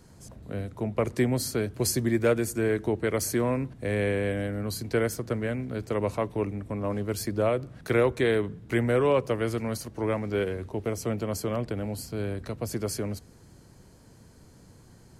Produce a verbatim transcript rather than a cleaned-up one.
Eh, compartimos eh, posibilidades de cooperación. Eh, nos interesa también eh, trabajar con, con la universidad. Creo que primero a través de nuestro programa de cooperación internacional tenemos eh, capacitaciones.